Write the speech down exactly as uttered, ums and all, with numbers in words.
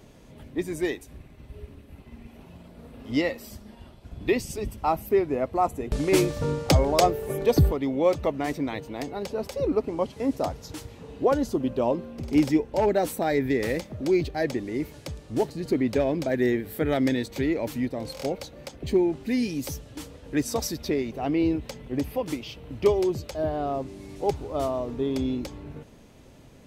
This is it. Yes. These seats are still there, plastic, made around just for the World Cup nineteen ninety-nine, and they're still looking much intact. What needs to be done is the other side there, which I believe work needs to be done by the Federal Ministry of Youth and Sport to please resuscitate, I mean refurbish those uh, uh, the